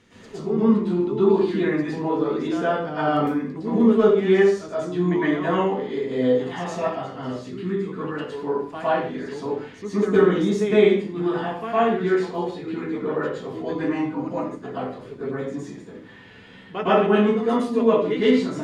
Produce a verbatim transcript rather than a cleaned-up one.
Ubuntu do here in this model is that um, Ubuntu L T S, as you may know, it has a, a security coverage for five years. So since the release date, you will have five years of security coverage of all the main components that are part of the operating system. But when it comes to applications